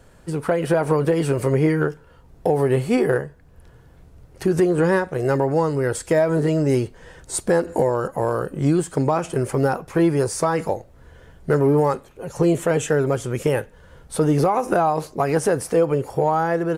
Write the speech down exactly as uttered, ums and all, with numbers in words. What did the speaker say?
The crankshaft rotation from here over to here, two things are happening. Number one, we are scavenging the spent or, or used combustion from that previous cycle. Remember, we want a clean, fresh air as much as we can. So the exhaust valves, like I said, stay open quite a bit